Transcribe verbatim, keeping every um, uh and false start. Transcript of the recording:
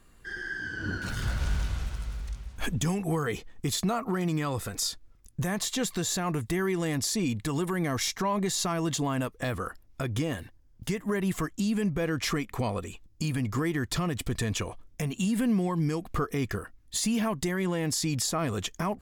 Don't worry, it's not raining elephants. That's just the sound of Dairyland Seed delivering our strongest silage lineup ever. Again, get ready for even better trait quality, even greater tonnage potential, and even more milk per acre. See how Dairyland Seed silage out